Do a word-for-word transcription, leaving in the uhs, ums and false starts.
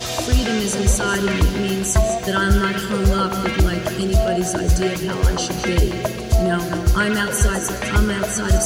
Freedom is inside of me. It means that I'm not hung up with like anybody's idea of how I should be. You know, I'm outside. I'm outside of